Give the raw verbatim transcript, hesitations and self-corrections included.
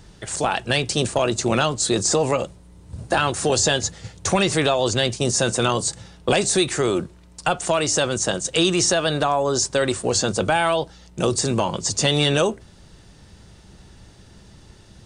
Flat, nineteen forty-two an ounce. We had silver down four cents, twenty-three dollars and nineteen cents an ounce. Light sweet crude up forty-seven cents, eighty-seven dollars and thirty-four cents a barrel. Notes and bonds. A ten-year note